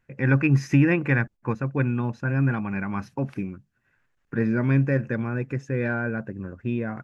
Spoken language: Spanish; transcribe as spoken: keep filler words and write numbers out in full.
es lo que incide en que las cosas pues no salgan de la manera más óptima. Precisamente el tema de que sea la tecnología